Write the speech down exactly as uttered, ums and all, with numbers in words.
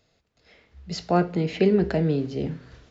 бесплатные фильмы комедии